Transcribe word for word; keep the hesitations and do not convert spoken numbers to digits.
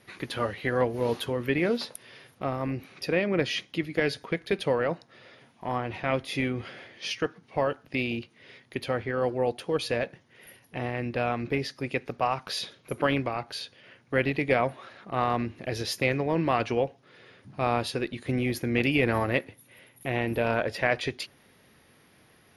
Guitar Hero World Tour videos. Um, today I'm going to give you guys a quick tutorial on how to strip apart the Guitar Hero World Tour set and um, basically get the box, the brain box, ready to go um, as a standalone module uh, so that you can use the MIDI in on it and uh, attach it to